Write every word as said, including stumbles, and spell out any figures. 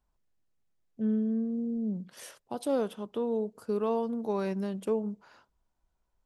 음, 맞아요. 저도 그런 거에는 좀